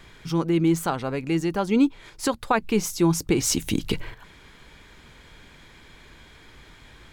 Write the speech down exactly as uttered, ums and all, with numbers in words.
J'ai des messages avec les États-Unis sur trois questions spécifiques.